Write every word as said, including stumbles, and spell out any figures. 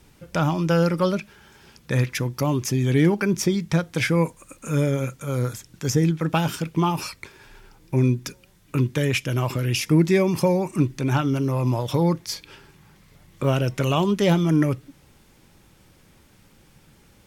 der Handhörgler. Der hat schon ganz in der Jugendzeit hat er schon äh, äh, den Silberbecher gemacht. Und, und der ist dann nachher ins Studium gekommen. Und dann haben wir noch einmal kurz, während der Lande haben wir noch